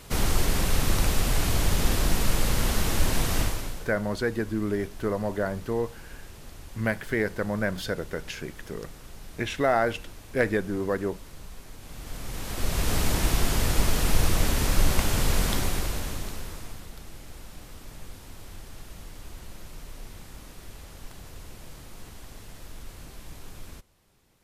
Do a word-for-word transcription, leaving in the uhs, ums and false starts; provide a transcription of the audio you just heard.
Az egyedülléttől, a magánytól, meg féltem a nem szeretettségtől. És lásd, egyedül vagyok.